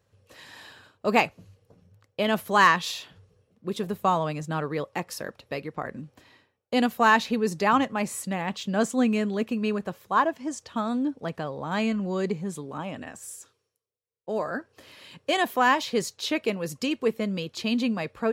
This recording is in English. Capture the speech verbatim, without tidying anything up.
Okay. In a flash, which of the following is not a real excerpt? Beg your pardon. In a flash, he was down at my snatch, nuzzling in, licking me with the flat of his tongue like a lion would his lioness. Or, in a flash, his chicken was deep within me, changing my protein